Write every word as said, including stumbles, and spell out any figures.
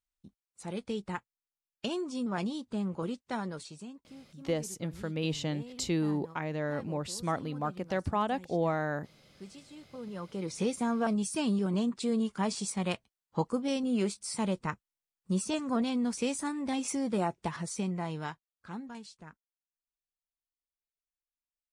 されていた。エンジンは にてんご リッターの自然吸気モデル this information to either more smartly market their product or 富士重工における生産はにせんよねん中に開始され、北米に輸出された。にせんごねんの生産台数であったはっせんだいは完売した。